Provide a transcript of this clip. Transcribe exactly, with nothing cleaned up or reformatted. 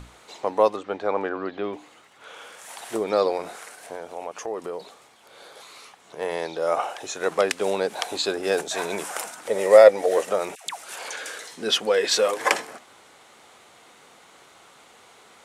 My brother's been telling me to redo do another one yeah, on my Troy-Bilt. And uh, he said everybody's doing it. He said he hasn't seen any, any riding boards done this way, so